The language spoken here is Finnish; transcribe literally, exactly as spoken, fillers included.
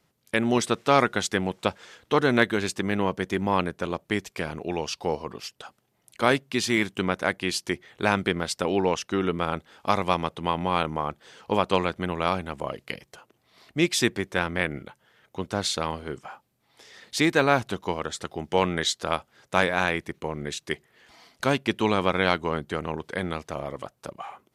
En muista tarkasti, mutta todennäköisesti minua piti maanitella pitkään ulos kohdusta. Kaikki siirtymät äkisti lämpimästä ulos kylmään, arvaamattomaan maailmaan ovat olleet minulle aina vaikeita. Miksi pitää mennä, kun tässä on hyvä? Siitä lähtökohdasta, kun ponnistaa tai äiti ponnisti, kaikki tuleva reagointi on ollut ennalta arvattavaa.